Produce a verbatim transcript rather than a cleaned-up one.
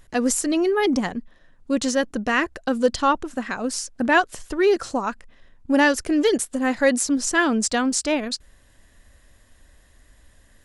I was sitting in my den, which is at the back of the top of the house, about three o'clock, when I was convinced that I heard some sounds downstairs.